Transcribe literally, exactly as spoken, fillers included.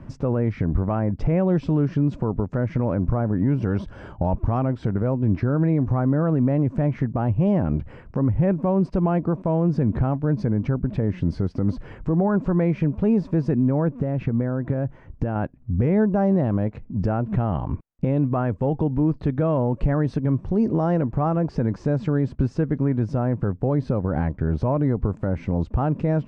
installation, provide tailored solutions for professional and private users. All products are developed in Germany and primarily manufactured by hand, from headphones to microphones and conference and interpretation systems. For more information, please visit north america dot bairdynamic dot com. And by Vocal Booth To Go carries a complete line of products and accessories specifically designed for voiceover actors, audio professionals, podcasters,